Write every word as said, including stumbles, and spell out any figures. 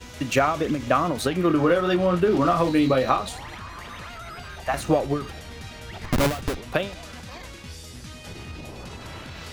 the job at McDonald's. They can go do whatever they want to do. We're not holding anybody hostage. That's what we're, you know, like what we're paying.